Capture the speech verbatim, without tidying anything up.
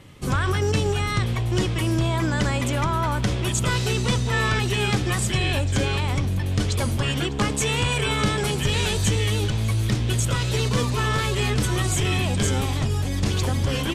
Мама меня непременно найдет, ведь так не бывает на свете, чтоб были потеряны дети, ведь так не бывает на свете, чтоб были